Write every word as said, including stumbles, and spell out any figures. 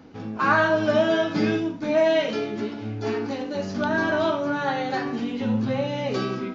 I love you, baby, and if that's quite alright, I need you, baby.